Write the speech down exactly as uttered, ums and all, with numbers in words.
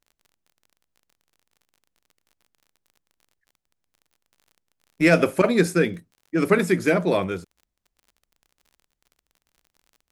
Yeah, the funniest thing, yeah, the funniest example on this